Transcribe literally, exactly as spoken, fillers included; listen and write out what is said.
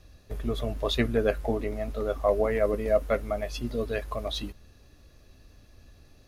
Incluso un posible descubrimiento de Hawái habría permanecido desconocido.